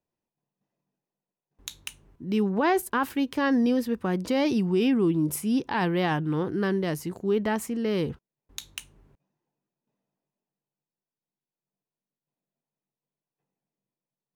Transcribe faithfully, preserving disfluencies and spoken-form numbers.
The West African newspaper jẹ́ ìwé ìròyìn tí ààrẹ àná Nnamdi Azikiwe dá sílẹ̀.